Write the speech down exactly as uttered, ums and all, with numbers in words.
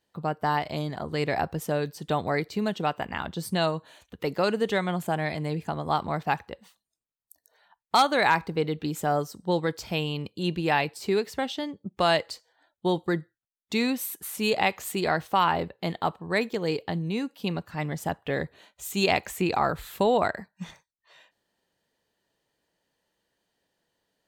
about that in a later episode, so don't worry too much about that now. Just know that they go to the germinal center and they become a lot more effective. Other activated B cells will retain E B I two expression, but will reduce C X C R five and upregulate a new chemokine receptor, C X C R four.